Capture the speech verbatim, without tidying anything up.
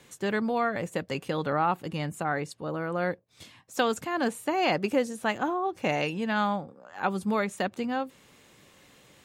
stood her more, except they killed her off. Again, sorry, spoiler alert. So it's kind of sad because it's like, oh, okay, you know, I was more accepting of